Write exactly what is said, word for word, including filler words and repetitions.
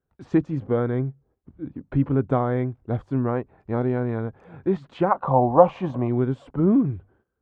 cities burning, people are dying left and right, yada yada yada. This jackhole rushes me with a spoon.